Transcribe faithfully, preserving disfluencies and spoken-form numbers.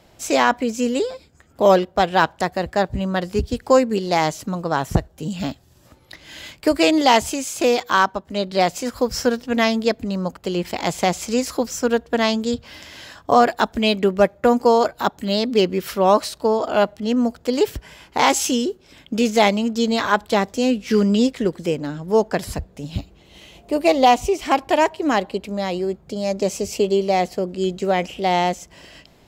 से आप easily call पर राब्ता कर कर अपनी मर्ज़ी की कोई भी लैस मंगवा सकती हैं, क्योंकि इन लेसिस से आप अपने ड्रेसेस खूबसूरत बनाएंगी, अपनी मुख्तलिफ़ एसेसरीज़ खूबसूरत बनाएंगी और अपने दुपट्टों को, अपने बेबी फ्रॉक्स को और अपनी मुख्तलिफ़ ऐसी डिज़ाइनिंग जिन्हें आप चाहती हैं यूनिक लुक देना, वो कर सकती हैं। क्योंकि लेसिस हर तरह की मार्केट में आई होती हैं, जैसे सीढ़ी लेस होगी, ज्वाइंट लेस,